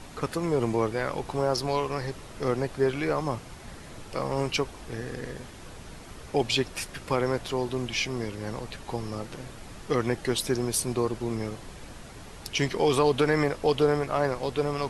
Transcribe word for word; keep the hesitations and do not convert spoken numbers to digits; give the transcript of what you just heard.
Katılmıyorum bu arada. Yani okuma yazma oranı hep örnek veriliyor ama ben onun çok e, objektif bir parametre olduğunu düşünmüyorum yani o tip konularda. Örnek gösterilmesini doğru bulmuyorum. Çünkü o, o dönemin o dönemin aynen o dönemin